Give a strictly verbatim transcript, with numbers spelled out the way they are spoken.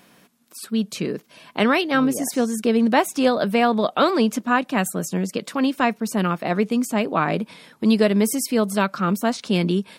Sweet Tooth. And right now, oh, Missus Yes. Fields is giving the best deal available only to podcast listeners. Get twenty-five percent off everything site-wide when you go to mrs fields dot com slash candy.